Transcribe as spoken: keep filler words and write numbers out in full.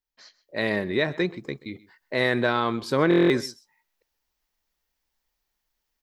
And yeah, thank you, thank you. And um, so anyways,